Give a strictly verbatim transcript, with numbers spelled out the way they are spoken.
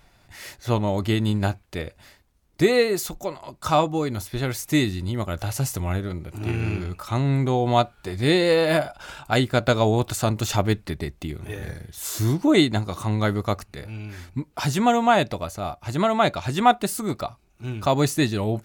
その芸人になって、でそこのカウボーイのスペシャルステージに今から出させてもらえるんだっていう感動もあって、で相方が太田さんと喋っててっていうのですごいなんか感慨深くて、始まる前とかさ、始まる前か始まってすぐか、カウボーイステージの